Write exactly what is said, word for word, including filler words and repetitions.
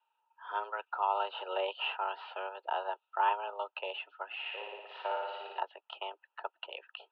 Humber College Lakeshore served as a primary location for shooting, servicing as a camp cupcake.